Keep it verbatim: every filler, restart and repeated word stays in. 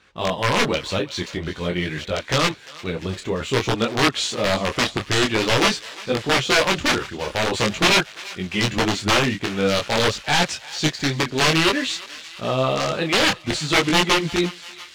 Uh, on our website, sixteen bit gladiators dot com, we have links to our social networks, uh, our Facebook page, as always, and, of course, uh, on Twitter. If you want to follow us on Twitter, engage with us there. You can uh, follow us at sixteen bit gladiators. Uh, and, yeah, this is our video game theme